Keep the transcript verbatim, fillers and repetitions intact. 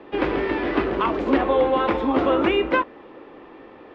I was never one to believe that.